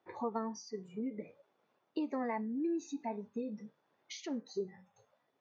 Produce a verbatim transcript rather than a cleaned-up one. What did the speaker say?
province du Hubei et dans la municipalité de Chongqing.